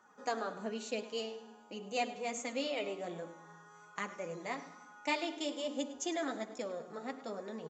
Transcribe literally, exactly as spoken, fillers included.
ಉತ್ತಮ ಭವಿಷ್ಯಕ್ಕೆ ವಿದ್ಯಾಭ್ಯಾಸವೇ ಅಡಿಗಲ್ಲು. ಆದ್ದರಿಂದ ಕಲಿಕೆಗೆ ಹೆಚ್ಚಿನ ಮಹತ್ವ ಮಹತ್ವವನ್ನು ನೀಡಿ.